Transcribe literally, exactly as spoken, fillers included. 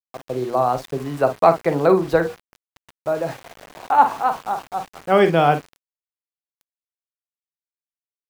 But he lost because he's a fucking loser. But uh, no, he's not.